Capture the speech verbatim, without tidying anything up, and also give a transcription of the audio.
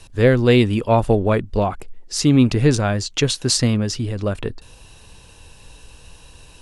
There lay the awful white block, seeming to his eyes just the same as he had left it.